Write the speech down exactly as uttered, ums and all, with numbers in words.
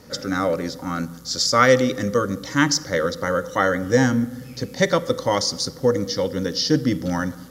externalities on society and burden taxpayers by requiring them to pick up the costs of supporting children that should be born